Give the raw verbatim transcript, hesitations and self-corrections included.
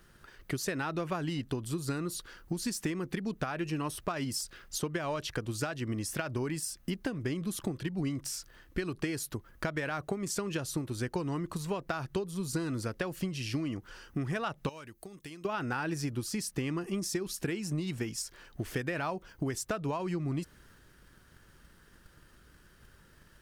Que o Senado avalie todos os anos o sistema tributário de nosso país, sob a ótica dos administradores e também dos contribuintes. Pelo texto, caberá à Comissão de Assuntos Econômicos votar todos os anos, até o fim de junho, um relatório contendo a análise do sistema em seus três níveis: o federal, o estadual e o municipal.